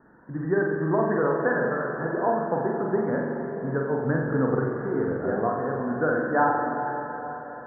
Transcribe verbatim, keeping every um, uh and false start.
Toen las ik er al verder, dan heb je altijd van dit soort dingen, die dat ook mensen kunnen op reageren. Ja. Dan lag je helemaal in de deuk. Ja.